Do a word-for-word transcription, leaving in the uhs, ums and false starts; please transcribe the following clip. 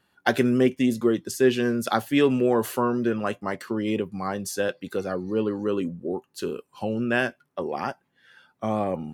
I can make these great decisions. I feel more affirmed in like my creative mindset because I really, really work to hone that a lot. Um,